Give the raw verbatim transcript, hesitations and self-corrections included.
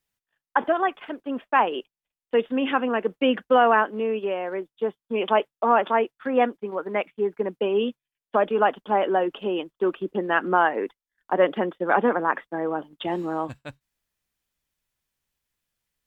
I don't like tempting fate. So to me, having like a big blowout New Year is just, it's like, oh, it's like preempting what the next year is going to be. So I do like to play it low key and still keep in that mode. I don't tend to, I don't relax very well in general.